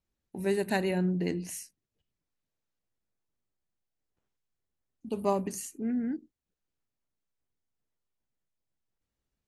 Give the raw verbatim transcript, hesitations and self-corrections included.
o vegetariano deles. Do Bob's. Uhum.